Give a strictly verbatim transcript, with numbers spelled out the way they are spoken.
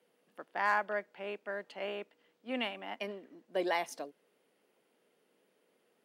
for fabric, paper, tape, you name it. And they last a